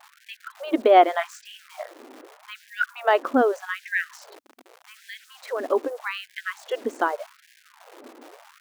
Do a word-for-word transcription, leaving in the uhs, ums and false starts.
They put me to bed and I stayed there. They brought me my clothes and I dressed. They led me to an open grave and I stood beside it.